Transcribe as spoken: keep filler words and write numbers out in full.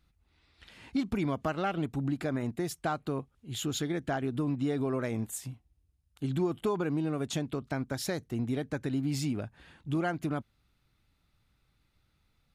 Il primo a parlarne pubblicamente è stato il suo segretario Don Diego Lorenzi. Il due ottobre millenovecentottantasette, in diretta televisiva, durante una